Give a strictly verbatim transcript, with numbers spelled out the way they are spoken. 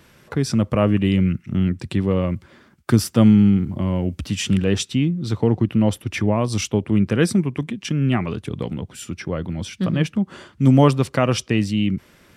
И са направили м, такива къстъм а, оптични лещи за хора, които носят очила, защото интересното тук е, че няма да ти е удобно, ако си с очила и го носиш mm-hmm. това нещо, но можеш да вкараш тези